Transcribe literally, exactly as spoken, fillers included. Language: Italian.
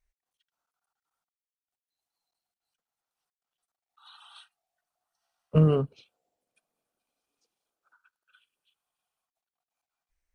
Mh.